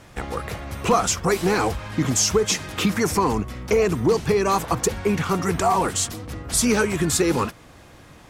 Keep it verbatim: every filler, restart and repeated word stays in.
Network. Plus, right now, you can switch, keep your phone, and we'll pay it off up to eight hundred dollars. See how you can save on